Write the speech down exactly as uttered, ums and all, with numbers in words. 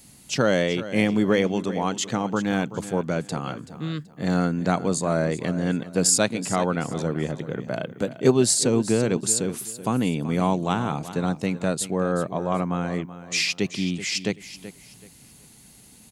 tray, tray and we were able we were to launch Cabernet, Cabernet before bedtime. Mm. And that was like, and then the second Cabernet was over, you had to go to bed. But it was so good. It was so funny, and we all laughed. And I think that's where a lot of my shticky shtick